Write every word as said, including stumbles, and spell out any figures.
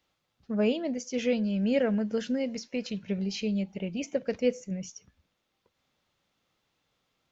Во имя достижения мира мы должны обеспечить привлечение террористов к ответственности.